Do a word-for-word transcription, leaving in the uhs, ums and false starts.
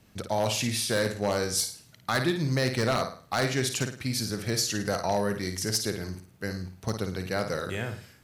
all she said was, I didn't make it up. I just took pieces of history that already existed and, and put them together. Yeah.